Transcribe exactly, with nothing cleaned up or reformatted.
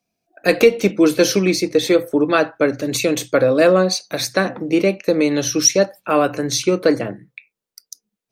Aquest tipus de sol·licitació format per tensions paral·leles està directament associat a la tensió tallant.